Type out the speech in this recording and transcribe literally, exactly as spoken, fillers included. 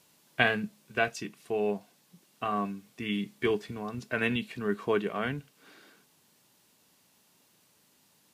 and that's it for um, the built-in ones, and then you can record your own.